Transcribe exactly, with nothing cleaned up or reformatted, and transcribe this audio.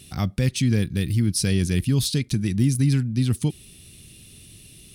I bet you that, that he would say is that if you'll stick to the, these, these are, these are football